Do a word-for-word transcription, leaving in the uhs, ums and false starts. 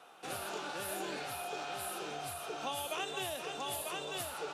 پابنده پابنده